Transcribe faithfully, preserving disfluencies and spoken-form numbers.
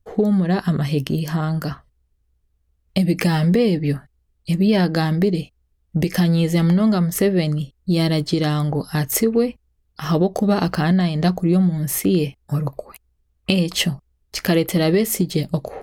kuhuumura amahe g'ihanga. Ebigambo ebyo ebi yagambire bikanyiize munonga Museveni yaragira ngu atsibwe ahabw'okuba akaba nayenda kurya omu nsi ye orukwe. Ekyo kikareetera Besigye okuhu